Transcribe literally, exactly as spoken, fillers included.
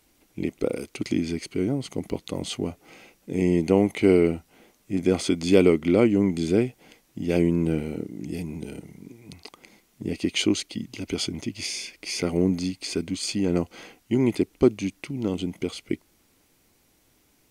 les, toutes les expériences qu'on porte en soi. Et donc, euh, et dans ce dialogue-là, Jung disait, il y a une, il y a une, il y a quelque chose qui, de la personnalité qui, qui s'arrondit, qui s'adoucit. Alors, Jung n'était pas du tout dans une perspective